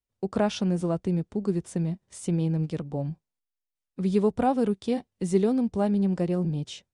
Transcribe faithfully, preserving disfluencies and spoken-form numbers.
украшенный золотыми пуговицами с семейным гербом. В его правой руке зеленым пламенем горел меч,